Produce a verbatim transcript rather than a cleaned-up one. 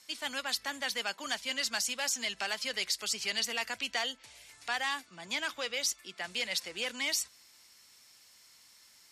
Realiza nuevas tandas de vacunaciones masivas en el Palacio de Exposiciones de la capital para mañana jueves y también este viernes.